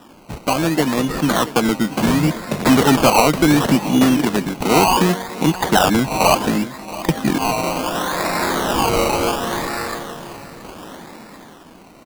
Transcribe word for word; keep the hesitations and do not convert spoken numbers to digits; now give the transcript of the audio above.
spannende Menschen aus der Medizin und unterhalte mich mit ihnen über die großen und kleinen Fragen des Lebens.